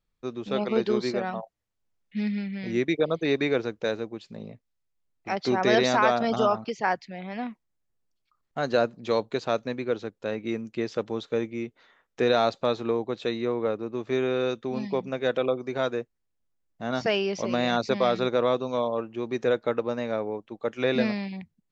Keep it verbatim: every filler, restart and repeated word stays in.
तो दूसरा या कर कोई ले, जो भी दूसरा। करना हो। हम्म हम्म हम्म। ये भी करना तो ये भी कर सकता है, ऐसा कुछ नहीं है। तू अच्छा, मतलब तेरे यहाँ तो साथ में, आ- जॉब हाँ। के साथ में है ना? हाँ, जा जॉब के साथ में भी कर सकता है कि इन केस सपोज कर कि तेरे आसपास लोगों को चाहिए होगा, तो तू फिर तू उनको हम्म। अपना कैटलॉग दिखा दे, है ना। सही है और सही मैं है। यहाँ से हम्म पार्सल करवा दूंगा, और जो भी तेरा कट बनेगा वो तू कट ले लेना। हम्म।